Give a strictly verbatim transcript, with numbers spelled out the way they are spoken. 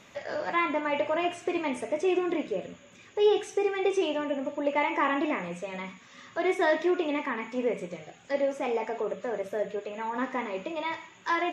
റാൻഡമായിട്ട് കുറേ എക്സ്പെരിമെൻറ്റ്സ് ഒക്കെ ചെയ്തുകൊണ്ടിരിക്കുകയായിരുന്നു. അപ്പോൾ ഈ എക്സ്പെരിമെൻറ്റ് ചെയ്തുകൊണ്ടിരുന്നപ്പോൾ പുള്ളിക്കാരൻ കറണ്ടിലാണ് ചെയ്യണേ. ഒരു സർക്യൂട്ട് ഇങ്ങനെ കണക്ട് ചെയ്ത് വെച്ചിട്ടുണ്ട്, ഒരു സെല്ലൊക്കെ കൊടുത്ത് ഒരു സർക്യൂട്ട് ഇങ്ങനെ ഓണാക്കാനായിട്ട് ഇങ്ങനെ